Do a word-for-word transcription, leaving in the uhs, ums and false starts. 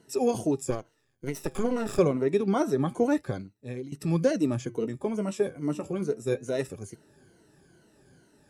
צאו החוצה, ויסתכלו מהחלון ויגידו, מה זה? מה קורה כאן? להתמודד עם מה שקורה. במקום זה, מה, ש... מה שאנחנו רואים זה, זה, זה ההפך.